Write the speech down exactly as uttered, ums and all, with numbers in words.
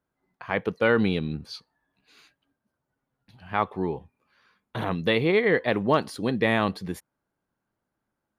hypothermiums. How cruel. Um, the hair at once went down to the